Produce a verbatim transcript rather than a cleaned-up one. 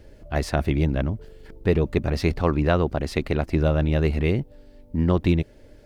a esa vivienda, ¿no? Pero que parece que está olvidado, parece que la ciudadanía de Jerez no tiene